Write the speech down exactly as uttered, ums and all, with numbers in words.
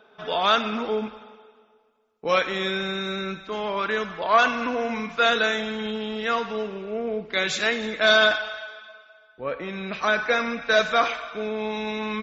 عنهم وإن تعرض عنهم فلن يضروك شيئا وإن حكمت فاحكم